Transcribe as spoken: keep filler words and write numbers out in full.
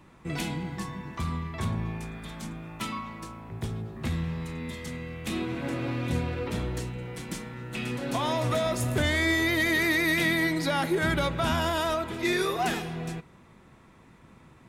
All those things I heard about you,